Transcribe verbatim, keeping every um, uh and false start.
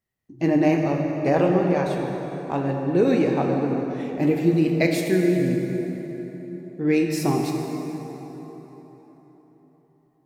In the name of Adonai Yahshua. Hallelujah, hallelujah. And if you need extra reading, read Psalms